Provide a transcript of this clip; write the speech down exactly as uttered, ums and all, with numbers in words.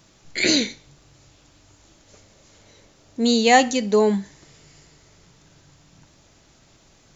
мияги дом